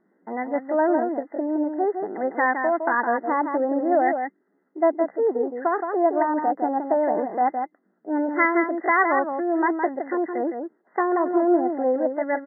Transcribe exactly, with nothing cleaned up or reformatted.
and of the slowness of communication which our forefathers had to endure, that the Tweedy crossed the Atlantic in a sailing ship in time to travel through much of the country simultaneously with the